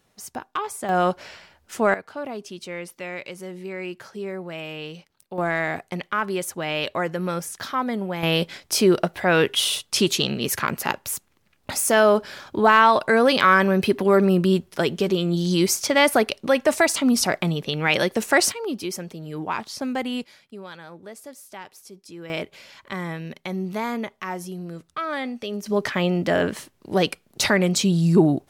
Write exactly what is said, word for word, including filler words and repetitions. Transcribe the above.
But also for Kodály teachers, there is a very clear way or an obvious way or the most common way to approach teaching these concepts. So while early on when people were maybe like getting used to this, like like the first time you start anything, right? Like the first time you do something, you watch somebody, you want a list of steps to do it. Um, and then as you move on, things will kind of like turn into you